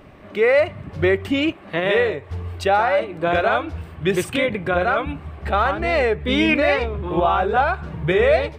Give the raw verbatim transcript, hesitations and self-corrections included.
के बैठी है, चाय गरम बिस्किट गरम, खाने पीने वाला बे